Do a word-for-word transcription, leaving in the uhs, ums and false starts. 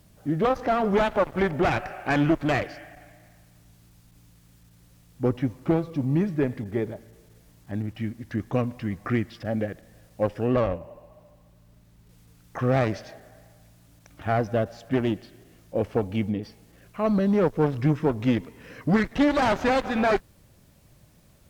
You just can't wear complete black and look nice. But you've got to mix them together, and it will, it will come to a great standard of love. Christ has that spirit of forgiveness. How many of us do forgive? We kill ourselves in that